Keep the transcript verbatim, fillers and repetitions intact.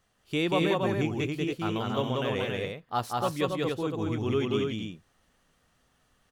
সেইবাবে বুঢ়ীক দেখি আনন্দ মনেৰে আস্তব্যস্তকৈ বহিবলৈ দি